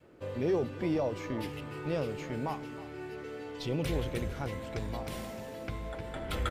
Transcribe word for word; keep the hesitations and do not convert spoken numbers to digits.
没有必要去那样的去骂。节目做的是给你看的，是给你骂的。